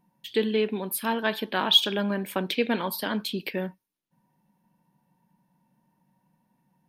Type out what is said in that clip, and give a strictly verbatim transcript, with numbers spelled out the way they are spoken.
Stillleben und zahlreiche Darstellungen von Themen aus der Antike.